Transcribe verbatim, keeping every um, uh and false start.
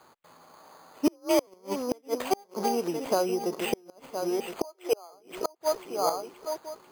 Really tell you the truth. Tell you the truth.